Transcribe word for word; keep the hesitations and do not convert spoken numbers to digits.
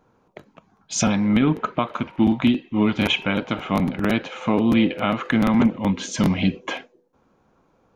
Sein "Milk Bucket Boogie" wurde später von Red Foley aufgenommen und zum Hit.